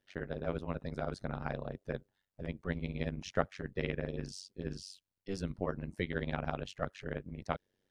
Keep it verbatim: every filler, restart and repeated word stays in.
Sure, that, that was one of the things I was going to highlight, that I think bringing in structured data is is is important, and figuring out how to structure it. And you talk